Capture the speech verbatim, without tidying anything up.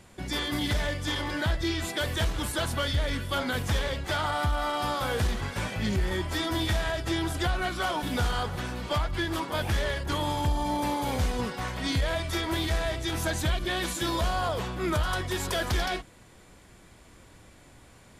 Едем, едем на дискотеку со своей фанатекой. Едем, едем с гаража угнав папину победу. Едем, едем в соседнее село на дискотеку.